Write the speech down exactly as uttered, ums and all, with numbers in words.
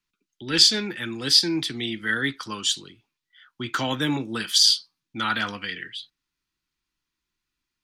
Listen and listen to me very closely. We call them lifts, not elevators.